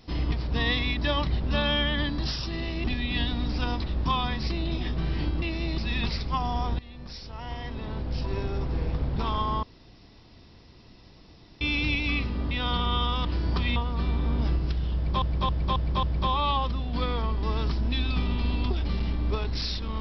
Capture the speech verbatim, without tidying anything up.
If they don't learn to see millions of voicing, Jesus falling silent till they're gone. All the world was new, but soon